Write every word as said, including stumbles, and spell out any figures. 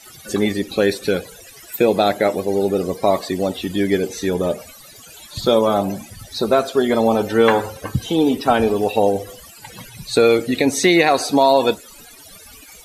It's an easy place to fill back up with a little bit of epoxy once you do get it sealed up. So, um, so that's where you're going to want to drill a teeny tiny little hole. So you can see how small of a